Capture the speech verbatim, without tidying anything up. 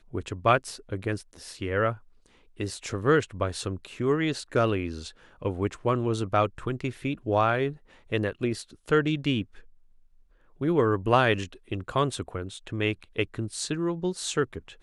which abuts against the Sierra, is traversed by some curious gullies, of which one was about twenty feet wide and at least thirty deep. We were obliged, in consequence, to make a considerable circuit